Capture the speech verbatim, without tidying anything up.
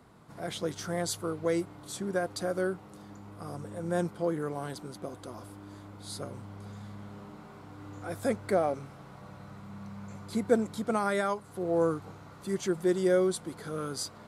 actually transfer weight to that tether, um, and then pull your linesman's belt off. So I think um, keep an, keep an eye out for future videos, because